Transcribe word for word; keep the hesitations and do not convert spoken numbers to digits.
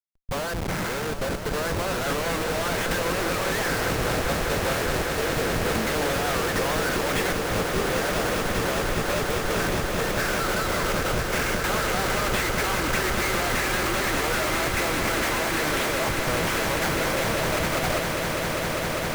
Fine. Good. Thank you very much. I don't know why I'm still living with you. Come without regard, won't you?